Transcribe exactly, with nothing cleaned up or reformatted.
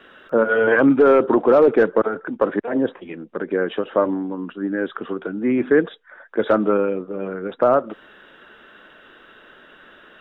Eh, hem de procurar que per, per fi d'any estiguin, perquè això es fa amb uns diners que surten diferents, que s'han de, de gastar